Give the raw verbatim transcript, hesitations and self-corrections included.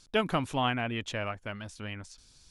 Don't come flying out of your chair like that, Mister Venus.